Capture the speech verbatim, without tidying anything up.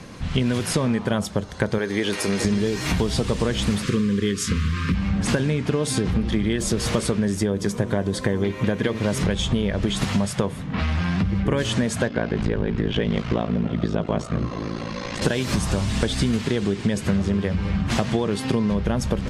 Инновационный транспорт, который движется на Земле по высокопрочным струнным рельсам. Стальные тросы внутри рельсов способны сделать эстакаду Skyway до трех раз прочнее обычных мостов. Прочная эстакада делает движение плавным и безопасным. Строительство почти не требует места на земле. Опоры струнного транспорта